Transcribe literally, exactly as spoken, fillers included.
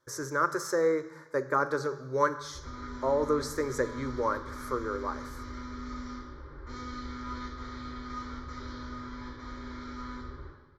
This is not to say that God doesn't want all those things that you want for your life.